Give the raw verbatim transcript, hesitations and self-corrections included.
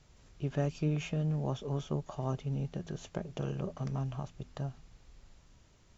Evacuation was also coordinated to spread the load among hospitals.